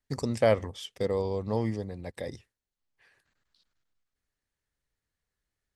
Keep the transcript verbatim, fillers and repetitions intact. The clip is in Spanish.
encontrarlos, pero no viven en la calle.